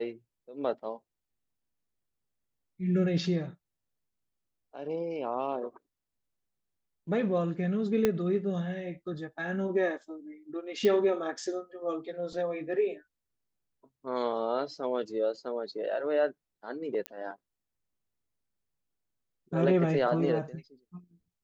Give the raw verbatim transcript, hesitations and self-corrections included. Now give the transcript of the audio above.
भाई तुम बताओ। इंडोनेशिया। अरे यार। भाई वॉल्केनोज के लिए दो ही तो हैं, एक तो जापान हो गया, फिर इंडोनेशिया हो गया। मैक्सिमम जो वॉल्केनोज है वो इधर ही है। हाँ समझ गया समझ गया यार, वो यार ध्यान नहीं देता यार। मतलब अरे भाई कैसे याद कोई नहीं बात रहती ना चीजें। नहीं।